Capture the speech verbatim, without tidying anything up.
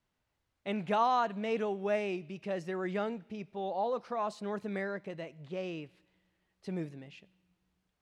And God made a way because there were young people all across North America that gave to move the mission.